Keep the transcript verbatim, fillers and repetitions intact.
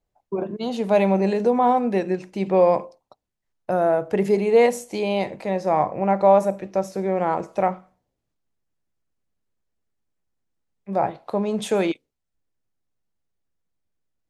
Ordini, ci faremo delle domande del tipo, eh, preferiresti, che ne so, una cosa piuttosto che un'altra? Vai, comincio io.